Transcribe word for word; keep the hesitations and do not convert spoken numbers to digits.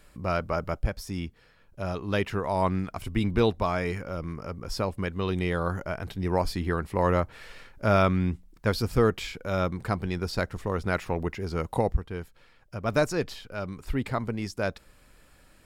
by by, by Pepsi uh, later on, after being built by um, a self-made millionaire, uh, Anthony Rossi, here in Florida. Um, there's a third um, company in the sector, Flores Natural, which is a cooperative. Uh, but that's it. Um, three companies that